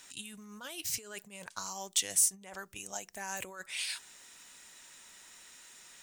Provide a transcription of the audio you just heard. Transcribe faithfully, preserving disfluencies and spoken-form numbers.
you might feel like, man, I'll just never be like that, or